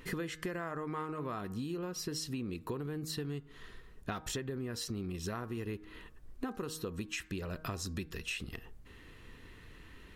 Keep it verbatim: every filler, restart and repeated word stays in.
Veškerá románová díla se svými konvencemi a předem jasnými závěry naprosto vyčpěle a zbytečně.